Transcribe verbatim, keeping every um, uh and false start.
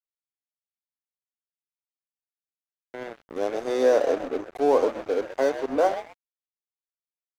مم. يعني هي ال- القوة ال- الحياة كلها.